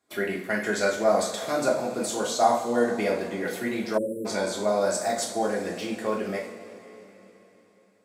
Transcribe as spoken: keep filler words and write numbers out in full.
three D printers, as well as tons of open source software to be able to do your three D drawings, as well as exporting the G code to make